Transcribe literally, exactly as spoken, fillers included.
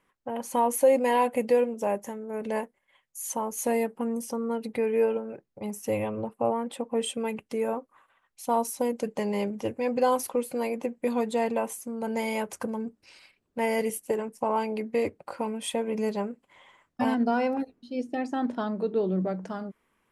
Ben salsayı merak ediyorum zaten, böyle salsa yapan insanları görüyorum Instagram'da falan, çok hoşuma gidiyor. Salsayı da deneyebilirim. Ya bir dans kursuna gidip bir hocayla aslında neye yatkınım, neler isterim falan gibi konuşabilirim. Ben Aynen, daha yavaş bir şey istersen tango da olur. Bak, tango